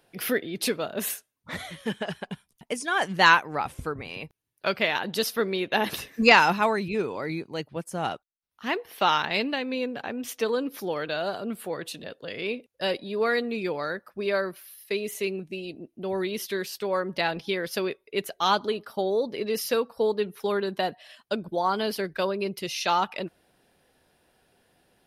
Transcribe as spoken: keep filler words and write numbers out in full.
for each of us. It's not that rough for me. Okay, yeah, just for me then. Yeah, how are you? Are you, like, what's up? I'm fine. I mean, I'm still in Florida, unfortunately. Uh, you are in New York. We are facing the nor'easter storm down here, so it, it's oddly cold. It is so cold in Florida that iguanas are going into shock and